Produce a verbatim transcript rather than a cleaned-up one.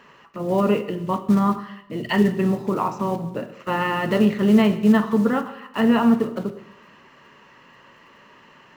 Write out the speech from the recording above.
طوارئ، الباطنة، القلب، المُخ والأعصاب، فده بيخلّينا يدّينا خبرة قبل بقى ما تبقى دك